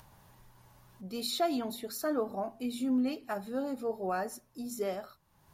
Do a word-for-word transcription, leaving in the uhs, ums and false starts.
Des Chaillons-sur-Saint-Laurent est jumelée à Veurey-Voroize, Isère.